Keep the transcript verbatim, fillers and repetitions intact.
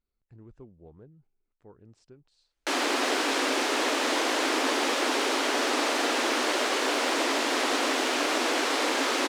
And with a woman, for instance?